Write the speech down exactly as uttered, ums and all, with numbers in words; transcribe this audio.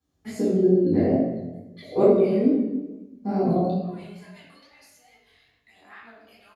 نفس ال- القرب يعني. اه اه.